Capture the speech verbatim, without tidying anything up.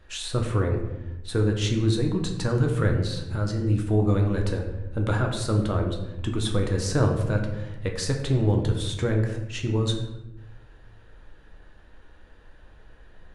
suffering, so that she was able to tell her friends, as in the foregoing letter, and perhaps sometimes to persuade herself that, excepting want of strength, she was